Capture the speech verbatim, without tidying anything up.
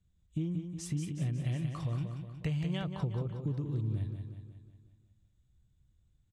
ᱤᱧ ᱥᱤ ᱮᱱ ᱮᱱ ᱠᱷᱚᱱ ᱛᱮᱦᱮᱧᱟᱜ ᱠᱷᱚᱵᱚᱨ ᱩᱫᱩᱜ ᱟᱹᱧ ᱢᱮ